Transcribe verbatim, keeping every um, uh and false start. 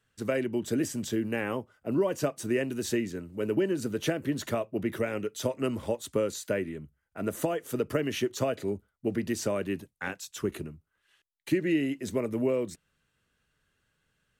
It's available to listen to now and right up to the end of the season, when the winners of the Champions Cup will be crowned at Tottenham Hotspur Stadium and the fight for the Premiership title will be decided at Twickenham. Q B E is one of the world's